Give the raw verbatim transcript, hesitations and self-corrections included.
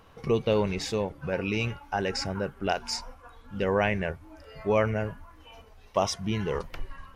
Protagonizó Berlin-Alexanderplatz de Rainer Werner Fassbinder.